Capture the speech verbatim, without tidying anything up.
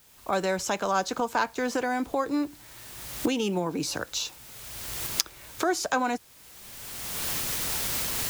Are there psychological factors that are important? We need more research. First, I want to